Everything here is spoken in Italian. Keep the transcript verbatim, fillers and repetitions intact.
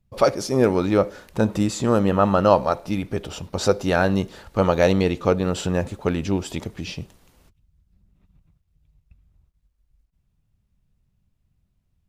Papà che si nervosiva tantissimo e mia mamma no, ma ti ripeto, sono passati anni, poi magari i miei ricordi non sono neanche quelli giusti, capisci?